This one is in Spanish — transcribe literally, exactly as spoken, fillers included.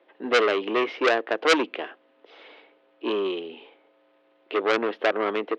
de la Iglesia Católica. Y qué bueno estar nuevamente